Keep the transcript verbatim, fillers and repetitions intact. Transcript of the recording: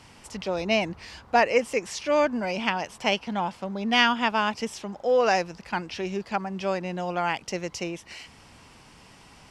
to join in. But it's extraordinary how it's taken off, and we now have artists from all over the country who come and join in all our activities.